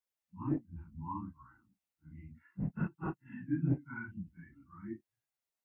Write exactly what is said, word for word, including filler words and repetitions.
Mine can have monograms. I mean, this is a fashion statement, right?